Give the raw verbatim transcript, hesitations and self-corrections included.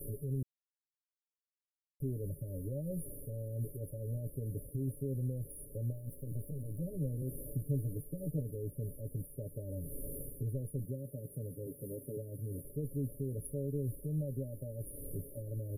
Two and a half yards, and if I want them to pay for the amount from the single generator, in terms of the site integration, I can set that up. There's also Dropbox integration, which allows me to quickly create a folder in my Dropbox, which automatically